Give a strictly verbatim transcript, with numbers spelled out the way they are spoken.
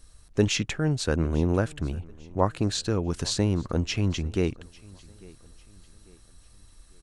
Then she turned suddenly and left me, walking still with the same unchanging gait.